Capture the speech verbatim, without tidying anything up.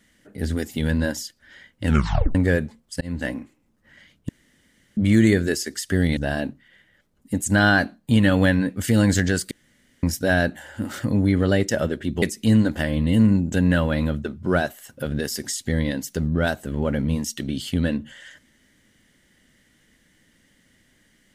is with you in this. And good, same thing. Beauty of this experience that it's not, you know, when feelings are just things that we relate to other people. It's in the pain, in the knowing of the breadth of this experience, the breadth of what it means to be human.